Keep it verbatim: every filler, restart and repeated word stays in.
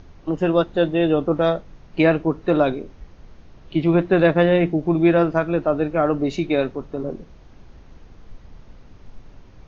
মানুষের বাচ্চা যে যতটা কেয়ার করতে লাগে, কিছু ক্ষেত্রে দেখা যায় কুকুর বিড়াল থাকলে তাদেরকে আরো বেশি কেয়ার করতে লাগে।